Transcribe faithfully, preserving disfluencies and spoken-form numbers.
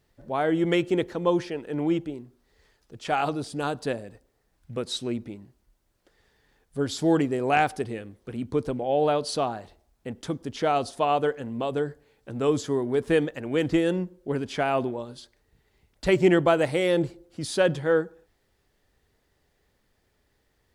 Why are you making a commotion and weeping? The child is not dead, but sleeping. Verse forty, they laughed at him, but he put them all outside and took the child's father and mother and those who were with him and went in where the child was. Taking her by the hand, he said to her,